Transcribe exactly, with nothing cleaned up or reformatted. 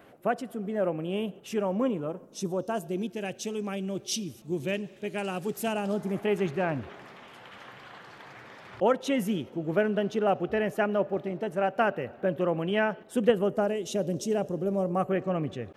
Faceți un bine României și românilor și votați demiterea celui mai nociv guvern pe care l-a avut țara în ultimii treizeci de ani. Orice zi cu guvernul Dăncilă la putere înseamnă oportunități ratate pentru România, subdezvoltare și adâncirea problemelor macroeconomice.